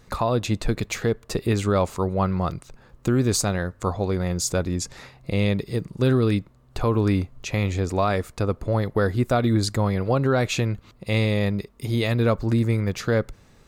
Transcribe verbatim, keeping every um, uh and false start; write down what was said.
college, he took a trip to Israel for one month through the Center for Holy Land Studies, and it literally totally changed his life to the point where he thought he was going in one direction, and he ended up leaving the trip